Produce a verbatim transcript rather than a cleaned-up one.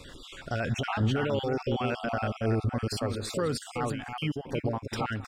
Uh, John Riddle, the one, uh, one of the stars that froze out, he won't take a long time.